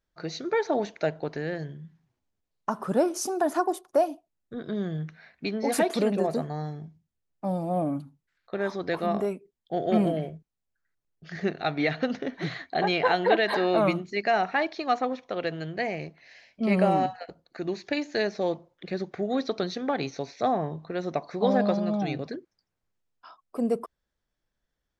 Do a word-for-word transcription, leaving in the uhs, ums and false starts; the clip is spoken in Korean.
그 신발 사고 싶다 했거든. 아, 그래? 신발 사고 싶대? 응응. 민지 혹시 하이킹 브랜드도? 좋아하잖아. 어어. 그래서 내가 근데 응. 어어어. 아, 미안. 아니, 안 그래도 어. 민지가 하이킹화 사고 싶다 그랬는데 걔가 응. 그 노스페이스에서 계속 보고 있었던 신발이 있었어. 그래서 나 그거 살까 생각 어. 중이거든? 근데 그